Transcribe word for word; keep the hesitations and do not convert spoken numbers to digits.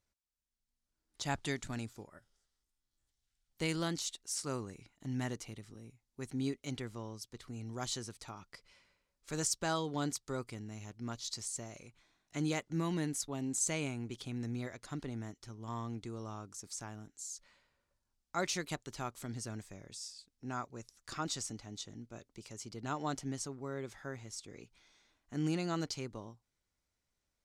Chapter twenty-four. They lunched slowly and meditatively, with mute intervals between rushes of talk. For the spell once broken, they had much to say, and yet moments when saying became the mere accompaniment to long duologues of silence. Archer kept the talk from his own affairs, not with conscious intention, but because he did not want to miss a word of her history, and leaning on the table,